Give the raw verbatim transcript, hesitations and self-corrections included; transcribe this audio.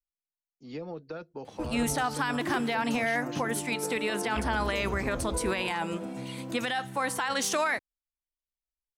You still have time to come down here. Porter Street Studios, downtown L A. We're here till two A M Give it up for Silas Short.